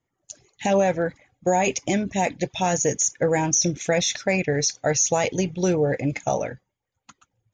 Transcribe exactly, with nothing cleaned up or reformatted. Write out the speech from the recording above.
However, bright impact deposits around some fresh craters are slightly bluer in color.